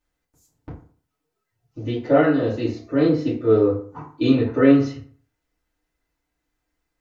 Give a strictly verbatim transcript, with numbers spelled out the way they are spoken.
Decarnus is principal in principle.